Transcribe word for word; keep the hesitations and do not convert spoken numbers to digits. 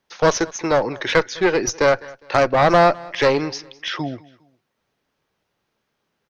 Vorsitzender und Geschäftsführer ist der Taiwaner James Chu.